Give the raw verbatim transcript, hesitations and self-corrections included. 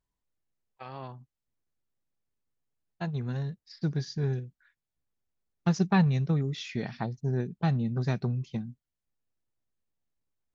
哦，那你们是不是它是半年都有雪，还是半年都在冬天？